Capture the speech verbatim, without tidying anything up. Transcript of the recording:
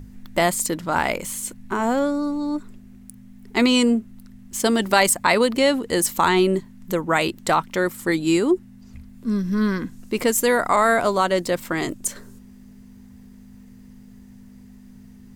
Best advice. Oh, I mean, some advice I would give is find the right doctor for you. Mm-hmm. Because there are a lot of different